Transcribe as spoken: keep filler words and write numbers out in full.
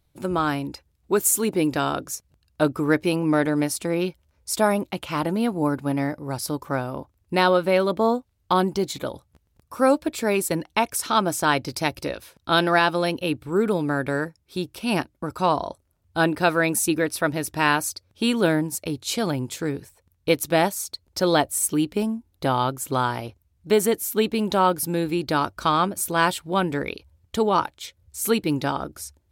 The Mind with Sleeping Dogs, a gripping murder mystery starring Academy Award winner Russell Crowe. Now available on digital. Crowe portrays an ex-homicide detective unraveling a brutal murder he can't recall. Uncovering secrets from his past, he learns a chilling truth. It's best to let sleeping dogs lie. Visit sleeping dogs movie dot com slash Wondery to watch Sleeping Dogs,